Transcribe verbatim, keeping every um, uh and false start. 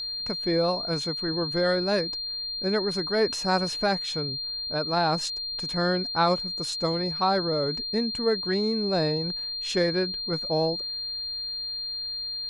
to feel as if we were very late, and it was a great satisfaction at last to turn out of the stony high road into a green lane shaded with old